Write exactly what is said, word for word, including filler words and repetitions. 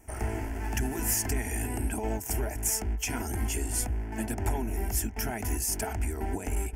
To withstand all threats, challenges, and opponents who try to stop your way.